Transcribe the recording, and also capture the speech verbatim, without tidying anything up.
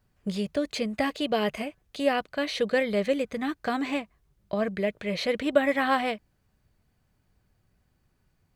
ये तो चिंता की बात है कि आपका शुगर लेवल इतना कम है और ब्लड प्रेशर भी बढ़ रहा है।